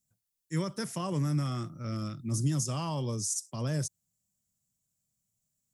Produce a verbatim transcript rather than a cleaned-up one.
eu até falo, né, na, uh, nas minhas aulas, palestras,